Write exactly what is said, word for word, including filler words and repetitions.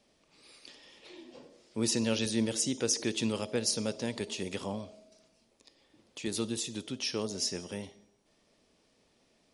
Oui, Seigneur Jésus, merci parce que tu nous rappelles ce matin que tu es grand. Tu es au-dessus de toutes choses, c'est vrai.